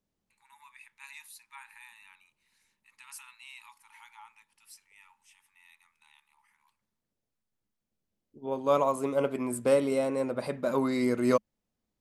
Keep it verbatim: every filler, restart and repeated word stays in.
يكون هو بيحبها يفصل بقى عن الحياة يعني. انت مثلا ايه اكتر حاجة عندك بتفصل بيها وشايف ان هي جامدة يعني او حلوة؟ والله العظيم انا بالنسبه لي يعني انا بحب قوي الرياضه.